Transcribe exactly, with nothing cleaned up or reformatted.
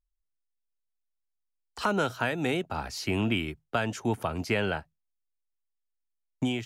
他们还没把行李搬出房间来。你